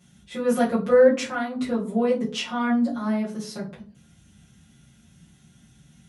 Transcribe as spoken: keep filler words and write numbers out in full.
She was like a bird trying to avoid the charmed eye of the serpent.